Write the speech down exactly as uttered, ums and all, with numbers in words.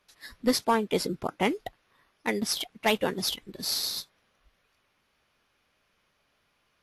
This point is important. Understand, try to understand this.